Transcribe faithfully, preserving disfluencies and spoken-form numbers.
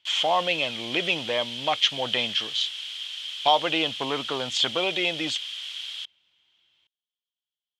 farming and living there much more dangerous. Poverty and political instability in these